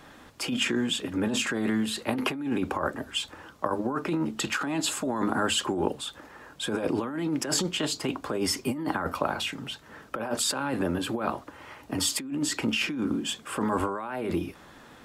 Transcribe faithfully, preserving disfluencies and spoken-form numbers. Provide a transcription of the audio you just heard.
Teachers, administrators, and community partners are working to transform our schools so that learning doesn't just take place in our classrooms, but outside them as well, and students can choose from a variety